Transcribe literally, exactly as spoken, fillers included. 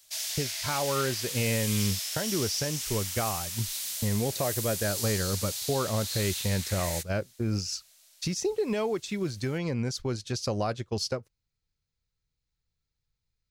his powers in trying to ascend to a god. And we'll talk about that later. But poor Auntie Chantal, that is, she seemed to know what she was doing, and this was just a logical step.